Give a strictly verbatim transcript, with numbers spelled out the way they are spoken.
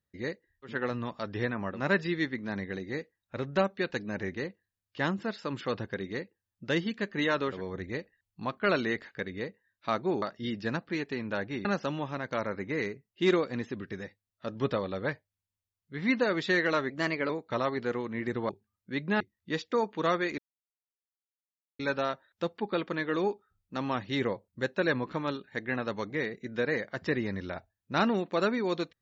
ದೋಷಗಳನ್ನು ಅಧ್ಯಯನ ಮಾಡುವ ನರಜೀವಿ ವಿಜ್ಞಾನಿಗಳಿಗೆ, ವೃದ್ಧಾಪ್ಯ ತಜ್ಞರಿಗೆ, ಕ್ಯಾನ್ಸರ್ ಸಂಶೋಧಕರಿಗೆ, ದೈಹಿಕ ಕ್ರಿಯಾದೋಷವರಿಗೆ, ಮಕ್ಕಳ ಲೇಖಕರಿಗೆ ಹಾಗೂ ಈ ಜನಪ್ರಿಯತೆಯಿಂದಾಗಿ ಸಂವಹನಕಾರರಿಗೆ ಹೀರೋ ಎನಿಸಿಬಿಟ್ಟಿದೆ. ಅದ್ಭುತವಲ್ಲವೇ? ವಿವಿಧ ವಿಷಯಗಳ ವಿಜ್ಞಾನಿಗಳು, ಕಲಾವಿದರು ನೀಡಿರುವ ವಿಜ್ಞಾನ ಎಷ್ಟೋ ಪುರಾವೆ ಇಲ್ಲದ ತಪ್ಪು ಕಲ್ಪನೆಗಳು ನಮ್ಮ ಹೀರೋ ಬೆತ್ತಲೆ ಮುಖಮಲ್ ಹೆಗ್ಗಣದ ಬಗ್ಗೆ ಇದ್ದರೆ ಅಚ್ಚರಿಯೇನಿಲ್ಲ. ನಾನು ಪದವಿ ಓದುತ್ತ